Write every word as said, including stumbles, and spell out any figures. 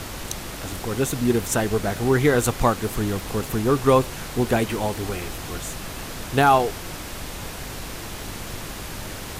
As of course, that's the beauty of Cyberbacker. We're here as a partner for you, of course. For your growth, we'll guide you all the way, of course. Now,